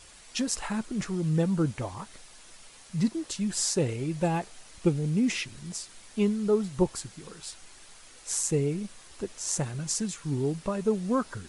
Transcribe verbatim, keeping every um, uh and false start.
just happened to remember, Doc, didn't you say that the Venusians, in those books of yours, say that Sanus is ruled by the workers